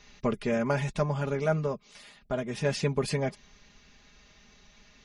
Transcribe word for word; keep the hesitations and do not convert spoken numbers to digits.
porque además estamos arreglando para que sea cien por ciento